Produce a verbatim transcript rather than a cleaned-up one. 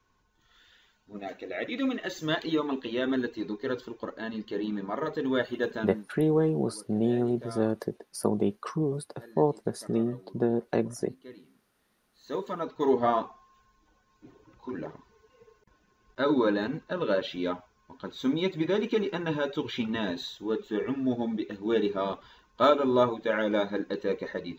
هناك العديد من أسماء يوم القيامة التي ذكرت في القرآن الكريم مرة واحدة. The freeway was nearly deserted, so they cruised effortlessly to the exit. سوف نذكرها كلها. أولا الغاشية، وقد سميت بذلك لأنها تغشي الناس وتعمهم بأهوالها. قال الله تعالى: هل أتاك حديث